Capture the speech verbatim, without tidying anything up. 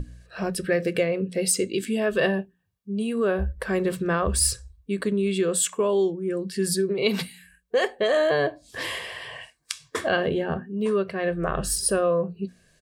how to play the game. They said if you have a newer kind of mouse, you can use your scroll wheel to zoom in. uh, yeah, newer kind of mouse. So you